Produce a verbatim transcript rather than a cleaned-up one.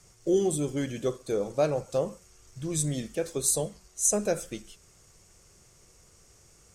onze rue du Docteur Valentin, douze mille quatre cents Saint-Affrique